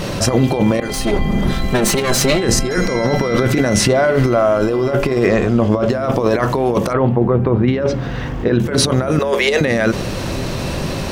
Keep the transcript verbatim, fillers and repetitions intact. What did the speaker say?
a un comercio. Me decía, sí, es cierto, vamos a poder refinanciar la deuda que nos vaya a poder acogotar un poco estos días. El personal no viene al